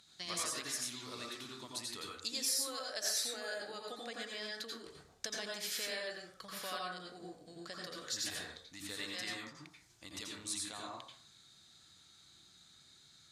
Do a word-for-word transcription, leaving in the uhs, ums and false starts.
Você tem seguido a leitura do compositor. E a sua, a sua, o acompanhamento também difere conforme o, o cantor que está. Difere, difere em tempo, em tempo musical.